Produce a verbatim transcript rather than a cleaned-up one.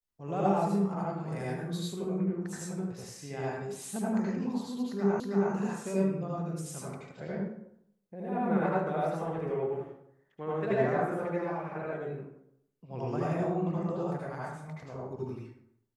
والله العظيم أعرف يعني بص كل ما بيقول السمك بس يعني السمكة دي مخصوص اللي عندها حساسية من النوع ده من السمك فاهم؟ يعني لا من عدد بقى سمك العبور. ما قلت لك عايز السمكة دي على حلقة منه. والله أول مرة أدوقها كان معايا سمك العبور دي.